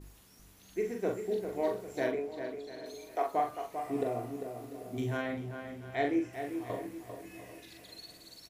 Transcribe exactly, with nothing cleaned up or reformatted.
This is a book for selling tapak Buddha behind Alice Alice house.